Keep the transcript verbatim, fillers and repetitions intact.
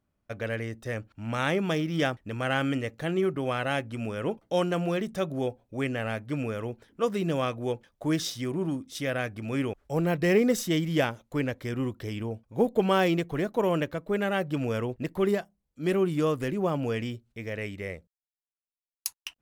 agararĩte. Maĩ ma iria nĩ maramenyeka nĩ ũndũ wa rangi mwerũ, ona mweri taguo wĩna rangi mwerũ, no thĩinĩ waguo kwĩ ciũruru cia rangi mũirũ. Ona ndere-inĩ cia iria kwĩna kĩruru kĩirũ. Gũkũ maĩ-inĩ kũrĩa kũroneka kwĩna rangi mwerũ nĩ kũrĩa mĩrũri ya ũtheri wa mweri ĩgereire.